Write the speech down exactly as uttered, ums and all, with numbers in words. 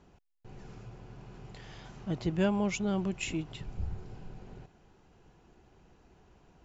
а тебя можно обучить